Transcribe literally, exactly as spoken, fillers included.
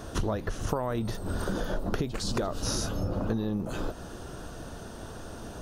like fried pig's guts and then